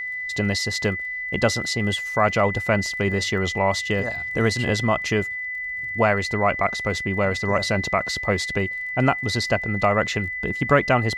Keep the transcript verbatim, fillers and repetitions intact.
in this system. It doesn't seem as fragile defensively this year as last year. Yeah, there isn't as much of where is the right back supposed to be, where is the right yeah. centre back supposed to be, and that was a step in the direction. But if you break down his